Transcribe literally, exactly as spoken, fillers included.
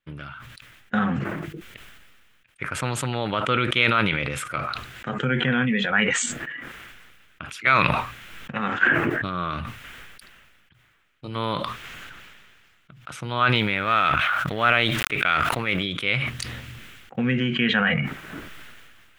んだ。うん。てかそもそもバトル系のアニメですか？バトル系のアニメじゃないです。あ、違うの？うん。うん。その、そのアニメはお笑いってかコメディ系？コメディ系じゃないね。